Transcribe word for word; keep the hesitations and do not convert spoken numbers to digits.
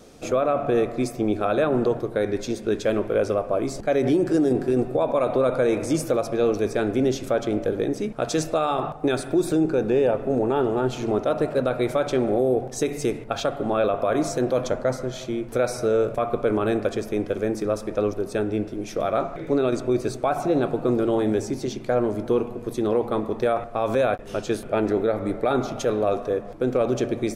Și o ara pe Cristi Mihalea, un doctor care de cincisprezece ani operează la Paris, care din când în când, cu aparatura care există la Spitalul Județean, vine și face intervenții. Acesta ne-a spus încă de acum un an, un an și jumătate, că dacă îi facem o secție așa cum are la Paris, se întoarce acasă și vrea să facă permanent aceste intervenții la Spitalul Județean din Timișoara. Punem la dispoziție spațiile, ne apucăm de o nouă investiție și chiar anul viitor, cu puțin noroc, am putea avea acest angiograf biplan și celelalte pentru a aduce pe Cristi